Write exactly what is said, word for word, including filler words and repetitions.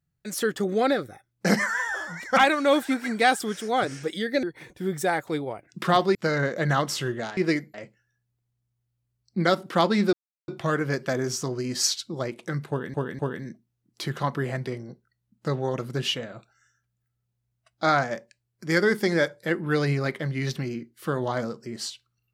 answer to one of them. I don't know if you can guess which one, but you're going to do exactly one. Probably the announcer guy. The, not, probably the part of it that is the least like important, important, important to comprehending the world of the show. Uh, the other thing that it really like amused me for a while, at least,